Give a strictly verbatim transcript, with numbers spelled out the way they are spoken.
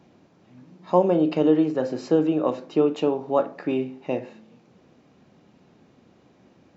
How Many Calories Does A Serving of Teochew Huat Kuih Have